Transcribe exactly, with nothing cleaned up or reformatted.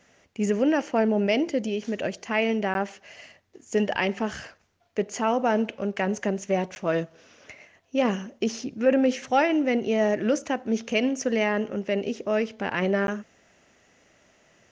Diese wundervollen Momente, die ich mit euch teilen darf, sind einfach bezaubernd und ganz, ganz wertvoll. Ja, ich würde mich freuen, wenn ihr Lust habt, mich kennenzulernen und wenn ich euch bei einer